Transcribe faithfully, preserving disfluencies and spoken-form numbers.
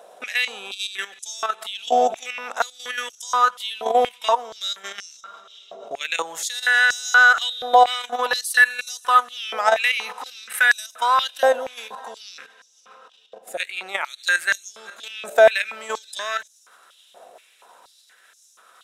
أن يقاتلوكم أو يقاتلوا قومهم ولو شاء الله لسلطهم عليكم فلقاتلوكم فإن اعتزلوكم فلم يقاتلوكم